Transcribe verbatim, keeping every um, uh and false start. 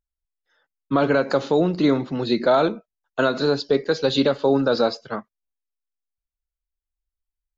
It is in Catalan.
Malgrat que fou un triomf musical, en altres aspectes la gira fou un desastre.